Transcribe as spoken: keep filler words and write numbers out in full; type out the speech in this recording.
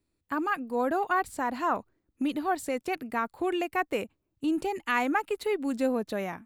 ᱟᱢᱟᱜ ᱜᱚᱲᱚ ᱟᱨ ᱥᱟᱨᱦᱟᱣ ᱢᱤᱫᱦᱚᱲ ᱥᱮᱪᱮᱫ ᱜᱟᱹᱠᱷᱩᱲ ᱞᱮᱠᱟᱛᱮ ᱤᱧ ᱴᱷᱮᱱ ᱟᱭᱢᱟ ᱠᱤᱪᱷᱩᱭ ᱵᱩᱡᱷᱟᱹᱣ ᱚᱪᱚᱭᱟ ᱾